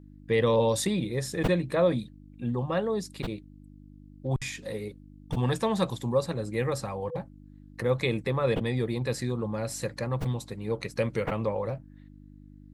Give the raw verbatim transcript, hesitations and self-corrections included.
Pero sí, es, es delicado y lo malo es que, ush, eh, como no estamos acostumbrados a las guerras ahora, creo que el tema del Medio Oriente ha sido lo más cercano que hemos tenido, que está empeorando ahora.